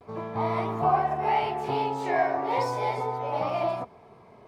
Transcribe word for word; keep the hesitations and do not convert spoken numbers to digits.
And fourth grade teacher, Missus Bickett.